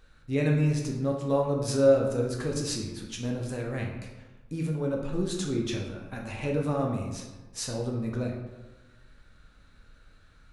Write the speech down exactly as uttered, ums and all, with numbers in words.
The enemies did not long observe those courtesies which men of their rank, even when opposed to each other at the head of armies, seldom neglect.